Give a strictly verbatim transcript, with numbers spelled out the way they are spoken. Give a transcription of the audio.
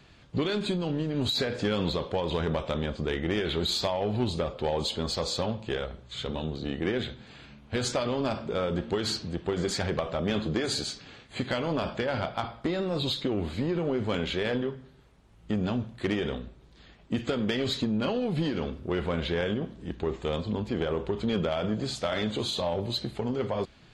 Durante no mínimo sete anos após o arrebatamento da igreja, os salvos da atual dispensação, que é, chamamos de igreja, restarão na, depois, depois desse arrebatamento desses, ficarão na terra apenas os que ouviram o evangelho e não creram. E também os que não ouviram o evangelho e, portanto, não tiveram oportunidade de estar entre os salvos que foram levados.